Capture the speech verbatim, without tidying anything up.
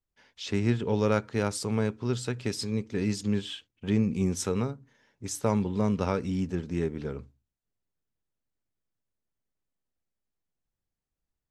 Şehir olarak kıyaslama yapılırsa kesinlikle İzmir'in insanı İstanbul'dan daha iyidir diyebilirim.